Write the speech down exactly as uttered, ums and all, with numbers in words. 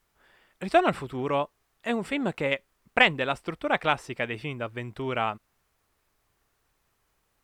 Ritorno al futuro è un film che prende la struttura classica dei film d'avventura